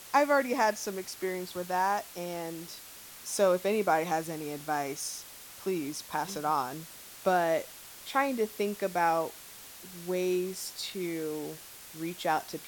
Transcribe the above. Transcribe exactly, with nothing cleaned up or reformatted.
I've already had some experience with that, and so if anybody has any advice, please pass it on. But trying to think about ways to reach out to